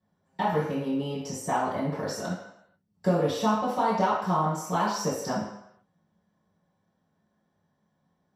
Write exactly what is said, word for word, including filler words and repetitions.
Everything you need to sell in person. Go to shopify dot com slash system.